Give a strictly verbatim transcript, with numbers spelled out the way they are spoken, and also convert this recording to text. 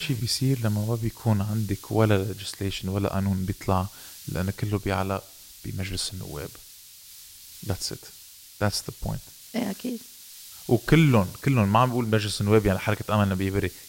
شي بيصير لما ما بيكون عندك ولا legislation ولا قانون بيطلع، لأن كله بيعلق بمجلس النواب. That's it. That's the point. ايه أكيد. وكلهم كلهم ما عم بقول مجلس النواب يعني حركة أمل نبيه بري،